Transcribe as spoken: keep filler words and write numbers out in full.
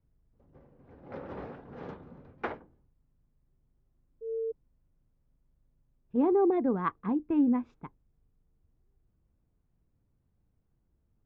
部屋の窓は開いていました。